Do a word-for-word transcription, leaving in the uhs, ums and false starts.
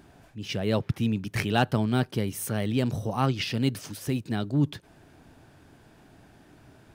מי שהיה אופטימי בתחילת העונה כי הישראלי המכוער ישנה דפוסי התנהגות,